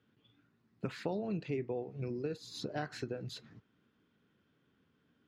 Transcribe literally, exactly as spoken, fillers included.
The following table lists accidents.